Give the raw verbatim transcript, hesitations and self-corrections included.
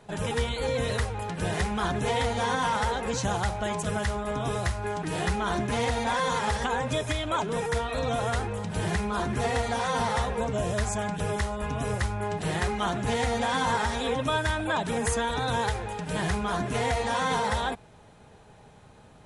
Mandela gishapai tzamalo Mandela kanjete maluka Mandela gobesanjo Mandela ilmana nadinsa Mandela